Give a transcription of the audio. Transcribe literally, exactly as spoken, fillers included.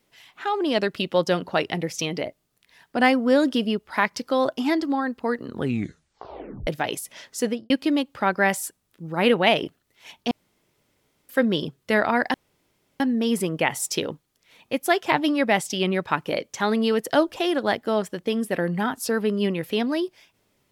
How many other people don't quite understand it? But I will give you practical and, more importantly, advice so that you can make progress right away. And from me, there are amazing guests too. It's like having your bestie in your pocket telling you it's okay to let go of the things that are not serving you and your family